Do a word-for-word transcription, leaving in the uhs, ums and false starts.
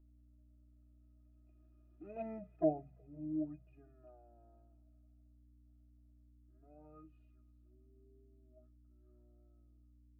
Ну, погодина на сегодня.